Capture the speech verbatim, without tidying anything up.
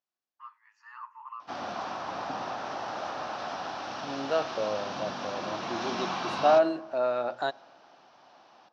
D'accord, d'accord, donc une boule de cristal, heu, un